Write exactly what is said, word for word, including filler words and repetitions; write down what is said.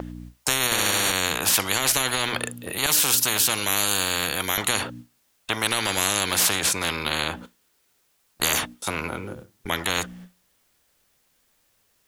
Det, som vi har snakket om, jeg synes, det er sådan meget øh, manga. Det minder mig meget om at se sådan en, øh, ja, sådan en øh, manga